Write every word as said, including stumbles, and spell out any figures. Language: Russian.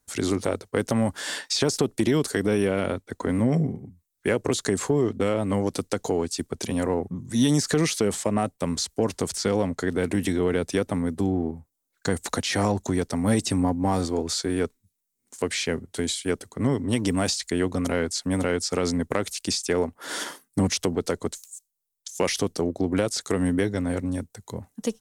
результата. Поэтому сейчас тот период, когда я такой, ну, я просто кайфую, да, но вот от такого типа тренировок. Я не скажу, что я фанат там спорта в целом, когда люди говорят, я там иду в качалку, я там этим обмазывался, я вообще, то есть я такой, ну, мне гимнастика, йога нравится, мне нравятся разные практики с телом. Ну, вот чтобы так вот во что-то углубляться, кроме бега, наверное, нет такого. Ты